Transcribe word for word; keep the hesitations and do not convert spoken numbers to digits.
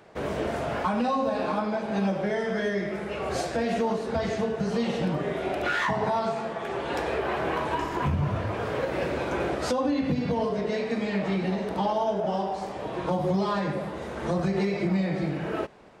I know that I'm in a very, very special, special position because so many people of the gay community in all walks of life of the gay community